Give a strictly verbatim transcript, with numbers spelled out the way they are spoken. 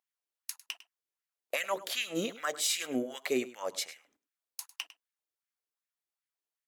En okinyi ma chieng' wuok ei boche.